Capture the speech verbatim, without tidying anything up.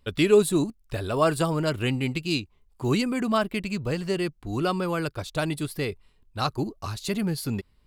ప్రతిరోజూ తెల్లవారుజామున రెండింటికి కోయంబేడు మార్కెట్కి బయలుదేరే పూలు అమ్మేవాళ్ళ కష్టాన్ని చూస్తే నాకు ఆశ్చర్యమేస్తుంది.